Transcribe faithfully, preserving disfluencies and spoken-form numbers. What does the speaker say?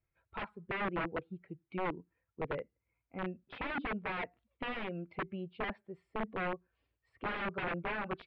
possibility of what he could do with it, and changing that theme to be just this simple scale going down, which